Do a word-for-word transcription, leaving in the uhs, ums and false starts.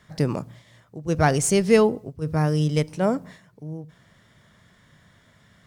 Exactement. Ou préparer C V, ou préparer lettre là, ou